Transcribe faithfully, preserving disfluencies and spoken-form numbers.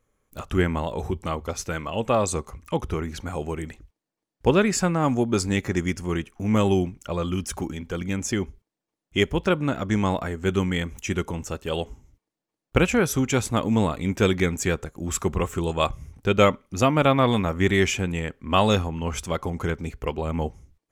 A tu je malá ochutnávka z tém a otázok, o ktorých sme hovorili. Podarí sa nám vôbec niekedy vytvoriť umelú, ale ľudskú inteligenciu? Je potrebné, aby mal aj vedomie, či dokonca telo. Prečo je súčasná umelá inteligencia tak úzkoprofilová, teda zameraná len na vyriešenie malého množstva konkrétnych problémov?